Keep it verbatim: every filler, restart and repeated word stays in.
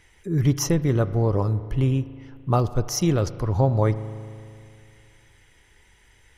Ricevi laboron pli malfacilas por homoj